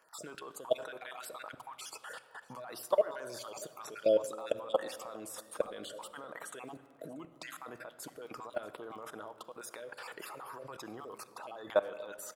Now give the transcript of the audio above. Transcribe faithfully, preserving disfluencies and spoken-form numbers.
Schnitt und so weiter gleich angerutscht. War ich storymäßig raus, aber ich fand es von den Schauspielern extrem gut. Die fand ich halt super interessant. Cillian Murphy in der Hauptrolle ist geil. Ich fand auch Robert De Niro total geil als